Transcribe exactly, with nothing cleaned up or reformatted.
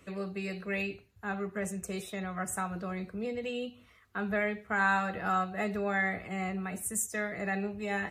It will be a great uh, representation of our Salvadoran community. I'm very proud of Edward and my sister, Eranubia.